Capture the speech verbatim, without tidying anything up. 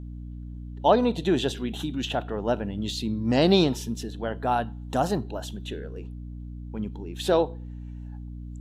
all you need to do is just read Hebrews chapter eleven, and you see many instances where God doesn't bless materially when you believe. So